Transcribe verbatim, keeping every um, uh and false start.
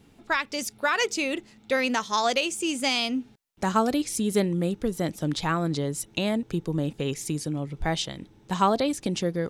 Practice gratitude during the holiday season. The holiday season may present some challenges, and people may face seasonal depression. The holidays can trigger